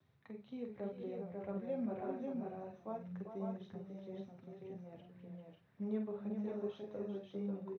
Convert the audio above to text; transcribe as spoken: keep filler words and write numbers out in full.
Какие проблемы? Проблемы разные, нехватка денежных средств, например. Мне бы хотелось, чтобы денег